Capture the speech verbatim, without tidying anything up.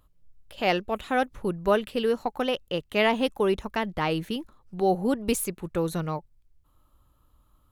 খেলপথাৰত ফুটবল খেলুৱৈসকলে একেৰাহে কৰি থকা ডাইভিং বহুত বেছি পুতৌজনক